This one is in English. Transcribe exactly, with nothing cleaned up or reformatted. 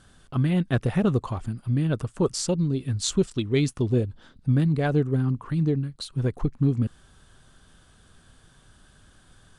A man at the head of the coffin, a man at the foot, suddenly and swiftly raised the lid. The men gathered round, craned their necks with a quick movement.